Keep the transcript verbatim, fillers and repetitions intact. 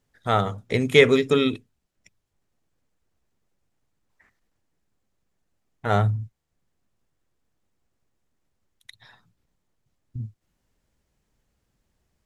हाँ, इनके बिल्कुल। हाँ।